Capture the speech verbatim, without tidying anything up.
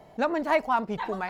แล้วมันใช่ความผิดกูไหม